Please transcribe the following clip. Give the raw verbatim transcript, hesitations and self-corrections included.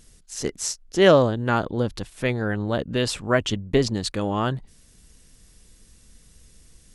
sit still and not lift a finger and let this wretched business go on.